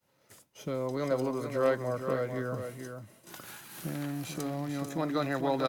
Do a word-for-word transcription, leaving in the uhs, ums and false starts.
So we only have a little bit of a drag mark right here. And so, you know, if you want to go in here and weld